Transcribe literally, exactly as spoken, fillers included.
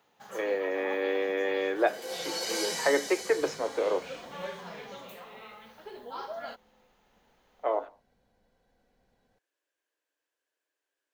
آآ لأ، ش هي حاجة بتكتب بس ما بتقراش. آه.